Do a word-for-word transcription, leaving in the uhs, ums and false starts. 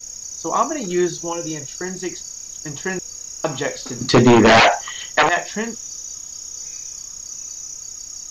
So I'm going to use one of the intrinsic intrinsic objects to, to do that, and that trend